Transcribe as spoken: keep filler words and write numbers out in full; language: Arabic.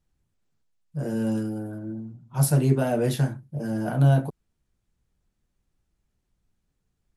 آه حصل ايه بقى يا باشا؟ آه انا